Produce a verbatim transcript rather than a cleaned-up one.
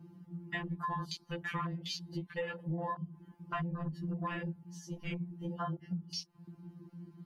and caused the tribes to declare war and went away seeking the alchemist.